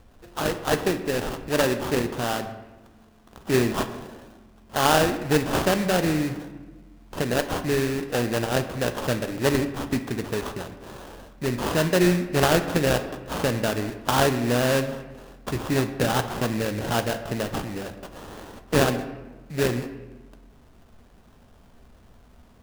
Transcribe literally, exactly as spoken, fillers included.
I, I think that what I would say, Todd, is I, when somebody connects me or when I connect somebody, let me speak to the first one. When somebody, when I connect somebody, I love to hear back from them how that connection is. And when